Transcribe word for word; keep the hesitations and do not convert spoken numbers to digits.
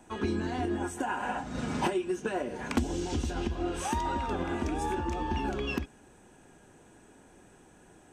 Don't be mad, now stop. Hating is bad. One more shot for us.